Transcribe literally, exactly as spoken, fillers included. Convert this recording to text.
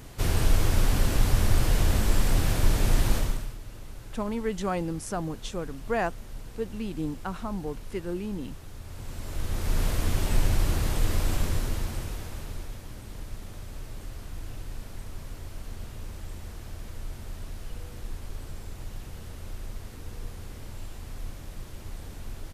Tony rejoined them somewhat short of breath, but leading a humbled Fidolini.